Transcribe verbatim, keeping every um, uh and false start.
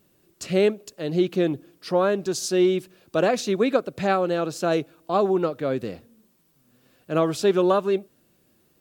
tempt and he can try and deceive. But actually, we got the power now to say, I will not go there. And I received a lovely